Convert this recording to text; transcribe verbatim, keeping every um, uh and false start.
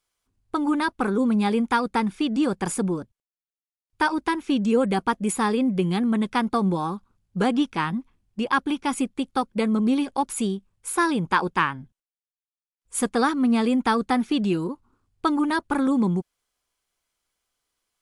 Pengguna perlu menyalin tautan video tersebut. Tautan video dapat disalin dengan menekan tombol "Bagikan" di aplikasi TikTok dan memilih opsi "Salin tautan". Setelah menyalin tautan video, pengguna perlu membuka